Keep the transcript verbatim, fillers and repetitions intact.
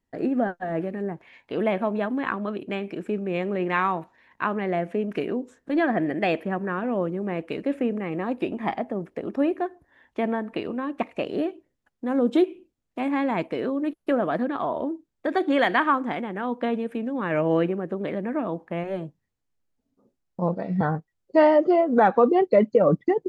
ý về, cho nên là kiểu làm không giống mấy ông ở Việt Nam kiểu phim mì ăn liền đâu. Ông này làm phim kiểu thứ nhất là hình ảnh đẹp thì không nói rồi, nhưng mà kiểu cái phim này nó chuyển thể từ tiểu thuyết á, cho nên kiểu nó chặt chẽ, nó logic, cái thế là kiểu nói chung là mọi thứ nó ổn. Tất tất nhiên là nó không thể nào nó ok như phim nước ngoài rồi, nhưng mà tôi nghĩ là nó rất là ok. Ồ vậy hả? Thế thế bà có biết cái tiểu thuyết